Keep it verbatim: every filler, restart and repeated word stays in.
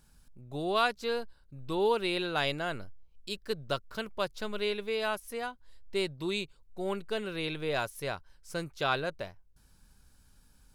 गोवा च दो रेल लाइनां न, इक दक्खन-पच्छम रेलवे आसेआ ते दूई कोंकण रेलवे आसेआ संचालत ऐ।